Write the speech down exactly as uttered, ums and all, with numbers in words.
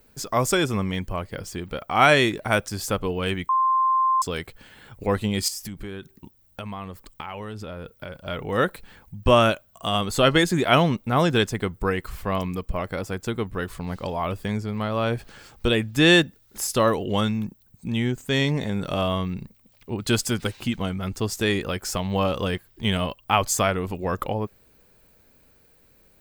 I'll say this on the main podcast too, but I had to step away because like working a stupid amount of hours at, at, at work. But um so I basically I don't not only did I take a break from the podcast, I took a break from like a lot of things in my life, but I did start one new thing, and um just to like keep my mental state like somewhat like, you know, outside of work all the